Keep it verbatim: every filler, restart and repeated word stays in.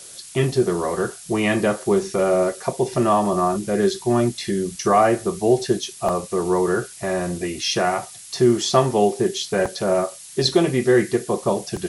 into the rotor, we end up with a couple phenomenon that is going to drive the voltage of the rotor and the shaft to some voltage that uh, is going to be very difficult to